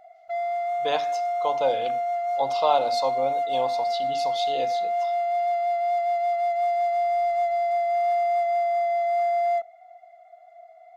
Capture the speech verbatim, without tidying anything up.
Berthe, quant à elle, entra à la Sorbonne et en sortit licenciée ès lettres.